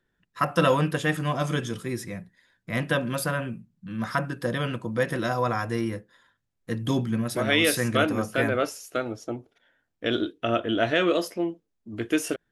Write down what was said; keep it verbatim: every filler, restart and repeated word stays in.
حتى لو انت شايف ان هو افريج رخيص يعني. يعني انت مثلا محدد تقريبا ان كوبايه القهوه العاديه الدوبل ما مثلا او هي السنجل استنى تبقى استنى بكام؟ بس استنى استنى ال- آه، القهاوي اصلا بتسرق